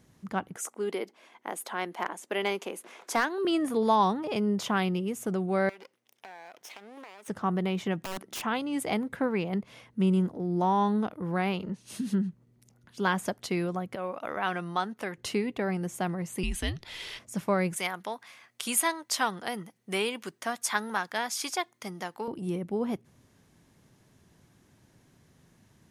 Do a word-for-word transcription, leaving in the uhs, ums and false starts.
got excluded as time passed. But in any case, 장 means long in Chinese. So the word uh, 장마 is a combination of both Chinese and Korean, meaning long rain. Lasts up to like a, around a month or two during the summer season. So for example, 기상청은 내일부터 장마가 시작된다고 예보했다.